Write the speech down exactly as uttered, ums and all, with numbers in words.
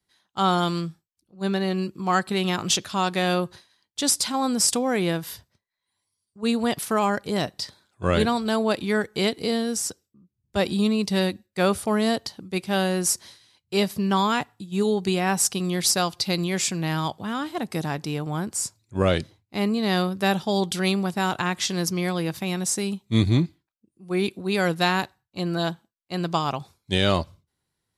um, women in marketing out in Chicago, just telling the story of, we went for our it. Right. We don't know what your it is, but you need to go for it, because if not, you will be asking yourself ten years from now, wow, I had a good idea once. Right. And, you know, that whole dream without action is merely a fantasy. Mm-hmm. We we are that in the in the bottle. Yeah.